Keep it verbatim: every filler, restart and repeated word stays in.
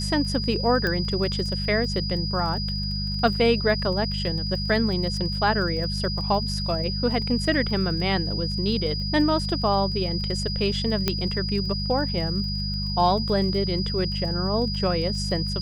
sense of the order into which his affairs had been brought, a vague recollection of the friendliness and flattery of Serpuhovskoy, who had considered him a man that was needed, and most of all the anticipation of the interview before him, all blended into a general joyous sense of